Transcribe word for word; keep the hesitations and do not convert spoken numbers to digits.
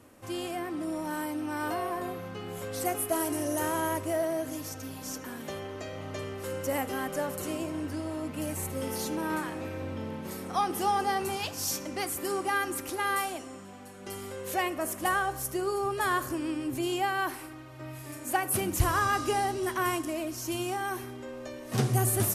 Dir nur einmal, schätz deine Lage richtig ein. Der Grat, auf den du gehst, ist schmal. Und ohne mich bist du ganz klein. Frank, was glaubst du, machen wir seit zehn Tagen eigentlich hier? Das ist